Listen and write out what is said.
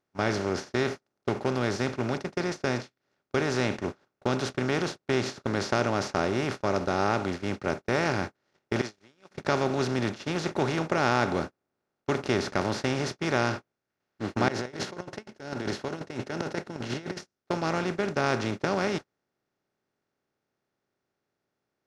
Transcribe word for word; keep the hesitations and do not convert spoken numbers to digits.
Mas você tocou num exemplo muito interessante. Por exemplo, quando os primeiros peixes começaram a sair fora da água e vinham para a terra, eles vinham, ficavam alguns minutinhos e corriam para a água. Por quê? Eles ficavam sem respirar. Uhum. Mas aí eles foram tentando, eles foram tentando até que um dia eles tomaram a liberdade. Então é isso.